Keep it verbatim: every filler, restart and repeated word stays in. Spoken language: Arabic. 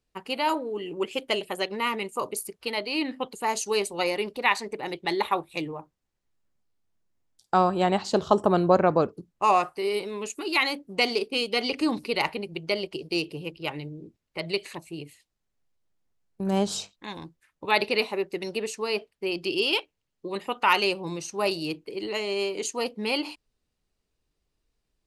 كده، وال- والحته اللي خزجناها من فوق بالسكينه دي نحط فيها شويه صغيرين كده عشان تبقى متملحه وحلوه. اه يعني احشي الخلطة من بره برضو. اه ت- مش يعني تدلك تدلكيهم كده اكنك بتدلك ايديك هيك، يعني تدليك خفيف. ماشي. مم. وبعد كده يا حبيبتي بنجيب شويه دقيق، ونحط عليهم شويه ال- شويه ملح.